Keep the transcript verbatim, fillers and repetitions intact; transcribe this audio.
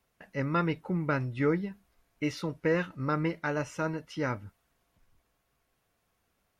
Sa mère est Mamé Coumban Dioye et son père Mamé Alassane Thiaw.